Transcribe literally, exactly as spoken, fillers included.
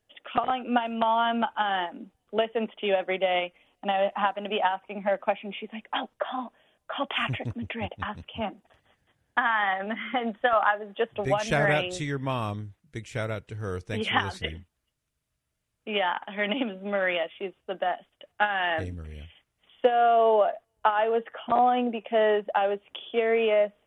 calling. My mom um, listens to you every day, and I happened to be asking her a question. She's like, oh, call call Patrick Madrid. Ask him. Um, and so I was just Big wondering. Big shout out to your mom. Big shout out to her. Thanks yeah, for listening. Yeah, her name is Maria. She's the best. Um, hey, Maria. So I was calling because I was curious